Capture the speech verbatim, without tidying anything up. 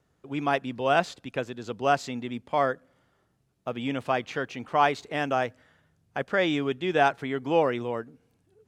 We might be blessed because it is a blessing to be part of a unified church in Christ, and I, I pray you would do that for your glory, Lord.